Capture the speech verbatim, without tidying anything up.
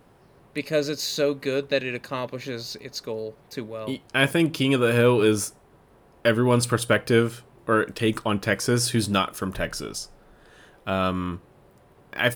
because it's so good that it accomplishes its goal too well. I think King of the Hill is everyone's perspective or take on Texas who's not from Texas. Um, I